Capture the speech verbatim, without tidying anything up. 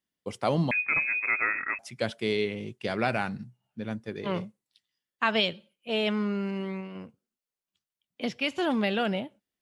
costaba un montón chicas que, que hablaran delante de... Mm. A ver, eh, es que esto es un melón, ¿eh?